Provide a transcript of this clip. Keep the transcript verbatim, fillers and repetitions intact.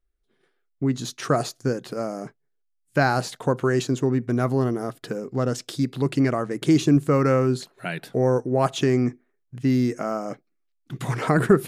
we just trust that uh, vast corporations will be benevolent enough to let us keep looking at our vacation photos, right, or watching the uh, pornography